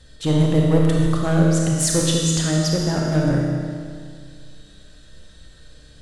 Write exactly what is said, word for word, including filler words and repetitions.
Jim had been whipped with clubs and switches times without number.